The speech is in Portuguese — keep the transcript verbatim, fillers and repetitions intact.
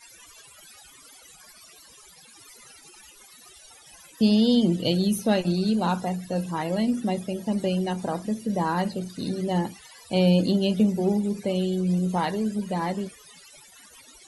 Sim, é isso aí, lá perto das Highlands, mas tem também na própria cidade, aqui na, é, em Edimburgo, tem vários lugares